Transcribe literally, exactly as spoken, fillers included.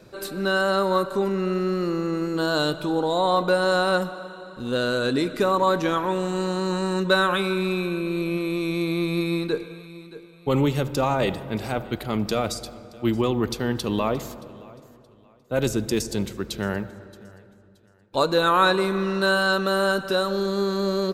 وكنا ترابا ذلك رجع بعيد. When we have died and have become dust, we will return to life. That is a distant return. قد علمنا ما تنقص